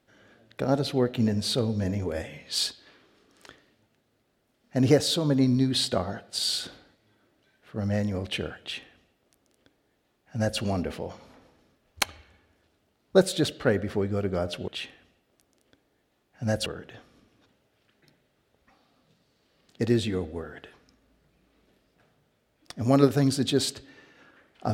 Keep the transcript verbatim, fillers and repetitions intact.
God is working in so many ways. And he has so many new starts for Emmanuel Church. And that's wonderful. Let's just pray before we go to God's word. And that's word. It is your word. And one of the things that just